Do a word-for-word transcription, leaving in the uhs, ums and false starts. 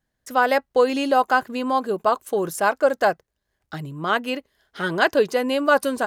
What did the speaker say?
वाले पयलीं लोकांक विमो घेवपाक फोर्सार करतात आनी मागीर हांगां थंयचे नेम वाचून सांगतात.